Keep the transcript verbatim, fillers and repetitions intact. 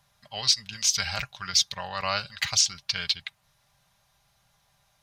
Außendienst der Herkules Brauerei in Kassel tätig.